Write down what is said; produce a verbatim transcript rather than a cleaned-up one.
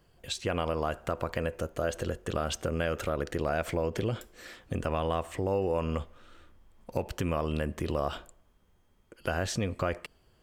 jos janalle laittaa pakennetta taisteletilaan, sitten on neutraali tila ja flow-tila, niin tavallaan flow on optimaalinen tila lähes niin kuin kaikki